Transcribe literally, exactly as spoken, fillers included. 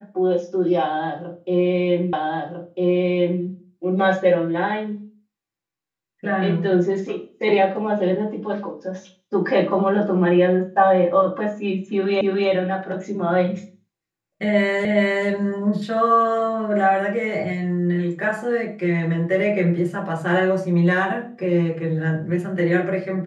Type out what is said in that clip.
pude estudiar eh, eh, un máster online. Claro. Entonces sí, sería como hacer ese tipo de cosas. ¿Tú qué? ¿Cómo lo tomarías esta vez? O pues si, si hubiera, si hubiera una próxima vez. Eh, yo la verdad que en el caso de que me entere que empieza a pasar algo similar, que, que en la vez anterior, por ejemplo,